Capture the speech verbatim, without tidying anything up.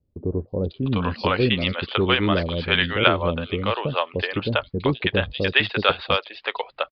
turul oleks inimestel võimalikult selge ülevaade ning arusaam teenuste, pakkide ja teiste tähtsaadiste kohta.